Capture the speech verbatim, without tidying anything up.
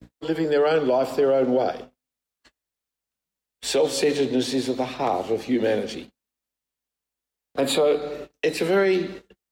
living their own life their own way. Self-centeredness is at the heart of humanity. And so it's a very